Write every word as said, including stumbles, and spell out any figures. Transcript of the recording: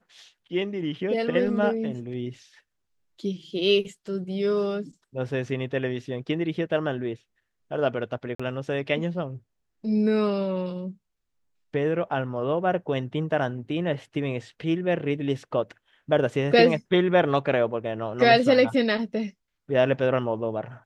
¿Quién dirigió Thelma Thelma en Luis? en Luis? ¿Qué gesto, Dios? No sé, cine y televisión. ¿Quién dirigió Thelma en Luis? La verdad, pero estas películas no sé de qué año son. No. Pedro Almodóvar, Quentin Tarantino, Steven Spielberg, Ridley Scott. ¿Verdad? Si es Steven ¿Cuál, Spielberg, no creo, porque no, no me cuál suena. seleccionaste? Voy a darle Pedro Almodóvar.